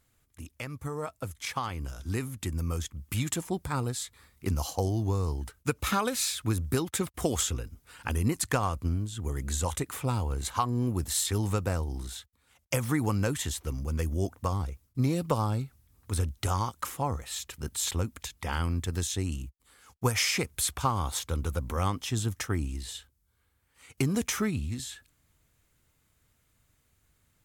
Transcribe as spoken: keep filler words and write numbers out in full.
The Emperor of China lived in the most beautiful palace in the whole world. The palace was built of porcelain, and in its gardens were exotic flowers hung with silver bells. Everyone noticed them when they walked by. Nearby was a dark forest that sloped down to the sea, where ships passed under the branches of trees. In the trees